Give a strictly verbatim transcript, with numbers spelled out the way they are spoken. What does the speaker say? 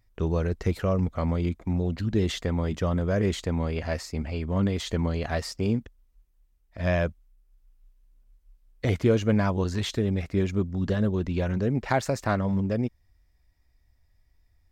دوباره تکرار میکنم، ما یک موجود اجتماعی، جانور اجتماعی هستیم، حیوان اجتماعی هستیم، احتیاج به نوازش داریم، احتیاج به بودن با دیگران داریم. ترس از تنها موندن